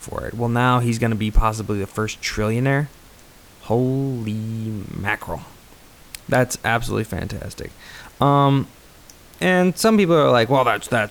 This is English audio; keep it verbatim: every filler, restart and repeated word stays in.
for it. Well, now he's going to be possibly the first trillionaire. Holy mackerel. That's absolutely fantastic. Um, and some people are like, well, that's that's